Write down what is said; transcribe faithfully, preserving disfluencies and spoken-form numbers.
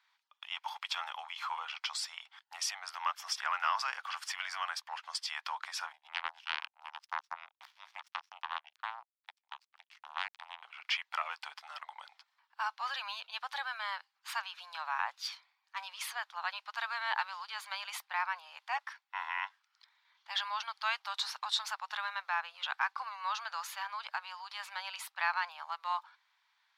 je pochopiteľne o výchove, že čo si nesieme z domácnosti, ale naozaj akože v civilizovanej spoločnosti je to, keď sa vyvíňať, že či práve to je ten argument. A pozri, my nepotrebujeme sa vyviňovať ani vysvetľovať, my potrebujeme, aby ľudia zmenili správanie, je tak? Mhm. Takže možno to je to, čo, o čom sa potrebujeme baviť, že ako my môžeme dosiahnuť, aby ľudia zmenili správanie, lebo